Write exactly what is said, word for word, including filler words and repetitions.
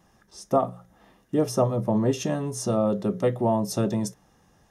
Start. You have some information, uh, the background settings.